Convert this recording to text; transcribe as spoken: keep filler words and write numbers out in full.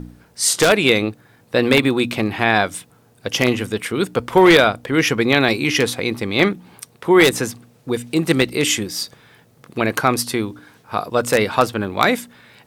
studying, then maybe we can have a change of the truth. But Puria, Pirusha B'nyana Ishas Ha'intimim, Puria, it says with intimate issues when it comes to, uh, let's say, husband and wife.